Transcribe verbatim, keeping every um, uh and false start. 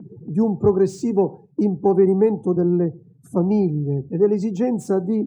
di un progressivo impoverimento delle famiglie e dell'esigenza di